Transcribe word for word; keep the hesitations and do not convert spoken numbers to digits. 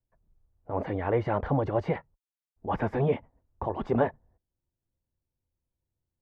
农村夜里向特么叫钱，我出声音，靠落进门。